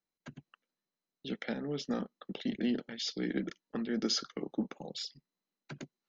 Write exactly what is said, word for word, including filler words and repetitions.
Japan was not completely isolated under the Sengoku policy.